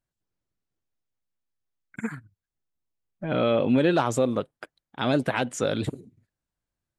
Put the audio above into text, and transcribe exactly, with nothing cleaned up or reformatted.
آه، امال ايه اللي حصل لك؟ عملت حادثة ولا إيه؟